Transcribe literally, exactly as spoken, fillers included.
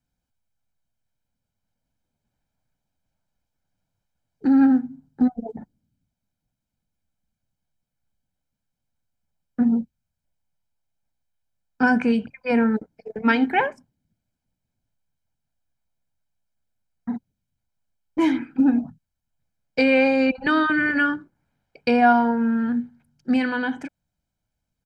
Ujú, ujú, ujú. Ok, ¿qué vieron? ¿Minecraft? Eh, no, no, no. Eh, um, mi hermanastro